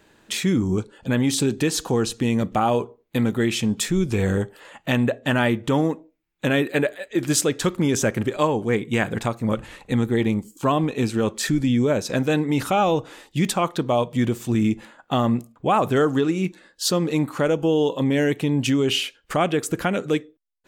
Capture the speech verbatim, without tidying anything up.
to, and I'm used to the discourse being about immigration to there. And, and I don't, and I, and it just like took me a second to be, oh, wait, yeah, they're talking about immigrating from Israel to the U S. And then Michal, you talked about beautifully, um, wow, there are really some incredible American Jewish projects, the kind of like